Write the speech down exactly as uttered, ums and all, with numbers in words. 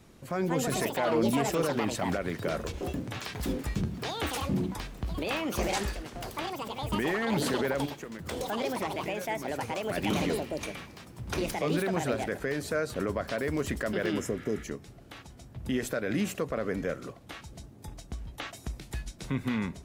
Fangos se secaron y es hora de ensamblar el carro. Bien, se verá mucho mejor. Bien, se verá mucho mejor. Pondremos las defensas, lo bajaremos y cambiaremos el tocho. Y estaré Pondremos las defensas, lo bajaremos y cambiaremos uh-huh. el tocho. Y estaré listo para venderlo.